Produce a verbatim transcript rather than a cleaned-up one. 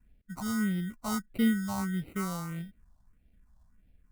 Green eighteen ninety-three.